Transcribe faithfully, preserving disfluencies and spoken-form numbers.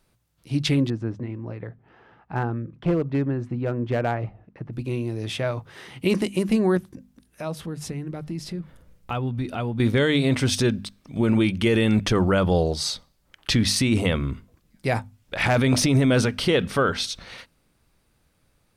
he changes his name later. Um, Caleb Dume is the young Jedi at the beginning of the show. Anything, anything worth else worth saying about these two? I will be I will be very interested when we get into Rebels to see him. Yeah. Having seen him as a kid first.